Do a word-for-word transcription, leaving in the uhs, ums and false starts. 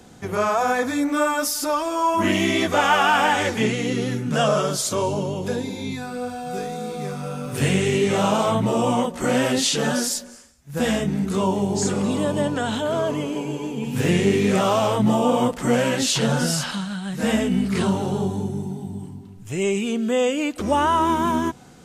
Reviving the soul, reviving the soul. They are, they are, they are more precious than gold. Sweeter than the honey. They are more precious than gold. They make wine.